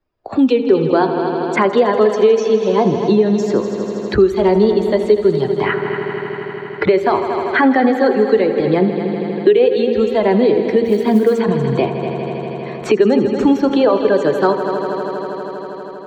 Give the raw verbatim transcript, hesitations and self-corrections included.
홍길동과 자기 아버지를 시해한 이영수 두 사람이 있었을 뿐이었다. 그래서 한간에서 욕을 할 때면 을에 이 두 사람을 그 대상으로 삼았는데 지금은 풍속이 어그러져서